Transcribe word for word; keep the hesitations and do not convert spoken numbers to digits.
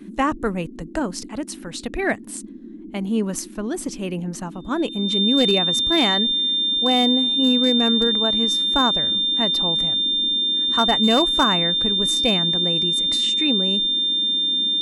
evaporate the ghost at its first appearance, and he was felicitating himself upon the ingenuity of his plan when he remembered what his father had told him, how that no fire could withstand the lady's extremely